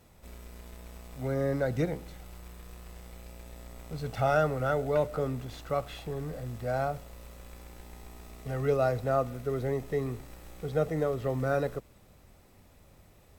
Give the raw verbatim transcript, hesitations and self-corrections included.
when I didn't. There was a time when I welcomed destruction and death. And I realize now that there was anything, there was nothing that was romantic about